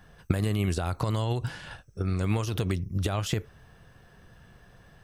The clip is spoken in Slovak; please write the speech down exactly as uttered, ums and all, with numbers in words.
menením zákonov. Môžu to byť ďalšie